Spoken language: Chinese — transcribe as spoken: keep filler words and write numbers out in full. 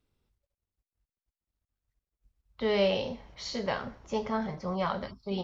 对，是的，健康很重要的，所以